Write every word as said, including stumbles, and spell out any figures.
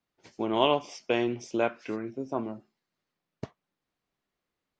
When all of Spain slept during the summer.